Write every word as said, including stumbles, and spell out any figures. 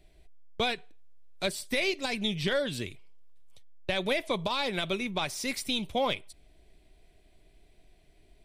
But a state like New Jersey that went for Biden, I believe, by sixteen points,